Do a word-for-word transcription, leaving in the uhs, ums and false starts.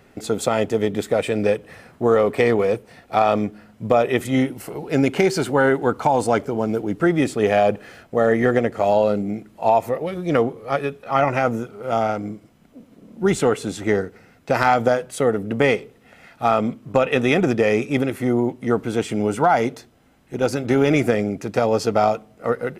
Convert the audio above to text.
of scientific discussion that we're okay with. Um, but if you, in the cases where, where calls like the one that we previously had, where you're going to call and offer, well, you know, I, I don't have um, resources here to have that sort of debate. Um, but at the end of the day, even if you, your position was right, it doesn't do anything to tell us about, or, or